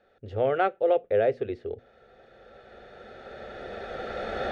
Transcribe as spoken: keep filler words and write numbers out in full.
ঝৰ্ণাক অলপ এৰাই চলিছোঁ